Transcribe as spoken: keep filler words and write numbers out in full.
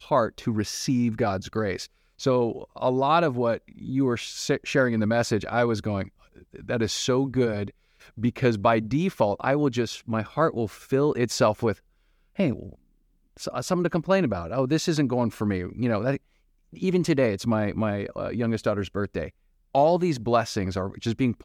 heart to receive God's grace. So a lot of what you were sharing in the message, I was going, that is so good, because by default, I will just, my heart will fill itself with, hey, something to complain about. Oh, this isn't going for me. You know, that, even today, it's my, my uh, youngest daughter's birthday. All these blessings are just being